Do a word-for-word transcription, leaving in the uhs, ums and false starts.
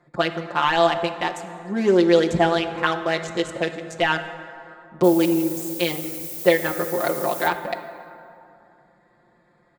play from Kyle. I think that's really, really telling how much this coaching staff believes in their number four overall draft pick.